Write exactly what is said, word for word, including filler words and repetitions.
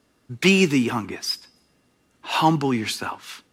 Be the youngest. Humble yourself.